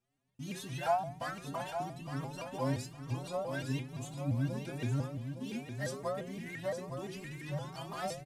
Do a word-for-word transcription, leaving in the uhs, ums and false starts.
Isso já parte bastante dos jogos atuais. Jogos atuais aí, com os muito pesando. E essa placa de vídeo já tem dois gigas de RAM a mais.